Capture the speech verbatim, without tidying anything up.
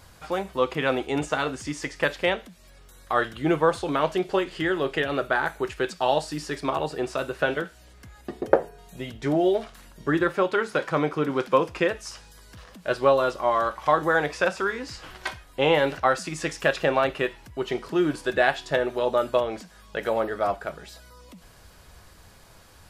located on the inside of the C six catch can. Our universal mounting plate here located on the back, which fits all C six models inside the fender. The dual breather filters that come included with both kits, as well as our hardware and accessories, and our C six catch can line kit, which includes the dash ten well done bungs that go on your valve covers.